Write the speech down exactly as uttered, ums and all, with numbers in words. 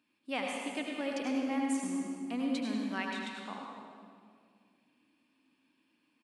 Yes, he could play to any Manson, any tune he liked to call.